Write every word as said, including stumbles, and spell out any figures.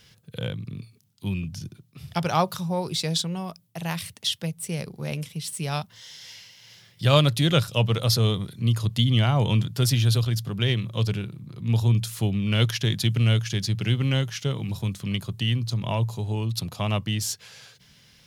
Ähm, und aber Alkohol ist ja schon noch recht speziell. Und eigentlich ist es ja... Ja, natürlich, aber also Nikotin ja auch. Und das ist ja so ein bisschen das Problem. Oder man kommt vom Nächsten ins Übernächste, ins Überübernächste und man kommt vom Nikotin zum Alkohol, zum Cannabis.